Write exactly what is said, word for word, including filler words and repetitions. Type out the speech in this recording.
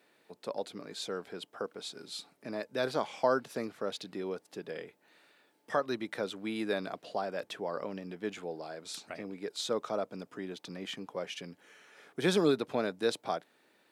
to ultimately serve his purposes. And it, that is a hard thing for us to deal with today, partly because we then apply that to our own individual lives, right. and we get so caught up in the predestination question, which isn't really the point of this podcast.